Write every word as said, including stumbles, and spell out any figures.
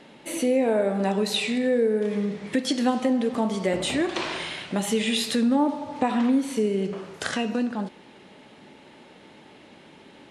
C'est, euh, on a reçu une petite vingtaine de candidatures. Ben, c'est justement parmi ces très bonnes candidatures